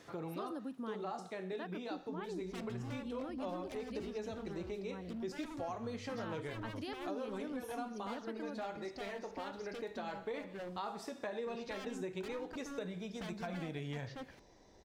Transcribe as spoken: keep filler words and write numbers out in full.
करूंगा तो last candle भी आपको बुलिश दिखेगी, बट इसकी जो एक तरीके से आप देखेंगे इसकी फॉर्मेशन अलग है। अगर वहीं पे अगर आप पांच मिनट का चार्ट देखते हैं तो पांच मिनट के चार्ट पे आप इससे पहले वाली कैंडल्स देखेंगे वो किस तरीके की दिखाई दे रही है।